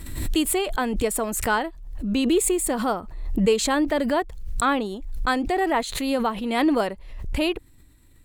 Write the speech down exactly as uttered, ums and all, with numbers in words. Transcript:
तिचे अंत्यसंस्कार बीबीसीसह देशांतर्गत आणि आंतरराष्ट्रीय वाहिन्यांवर थेट